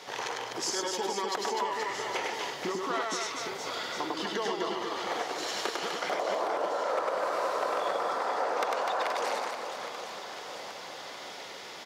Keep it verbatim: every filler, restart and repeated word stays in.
The set's holding up so far. No cracks. I'm gonna keep going though.